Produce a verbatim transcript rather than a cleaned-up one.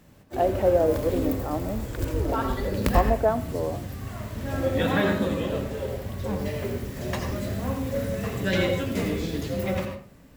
A K O, what do you mean, Army? On the ground floor. 야, 얘 좀